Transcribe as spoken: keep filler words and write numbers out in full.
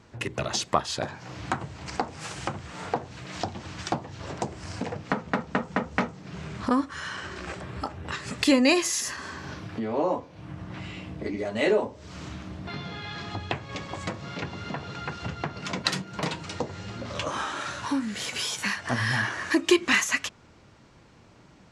que traspasa. ¿Oh? ¿Quién es? Yo, el llanero. Oh, mi vida. Ana. ¿Qué pasa?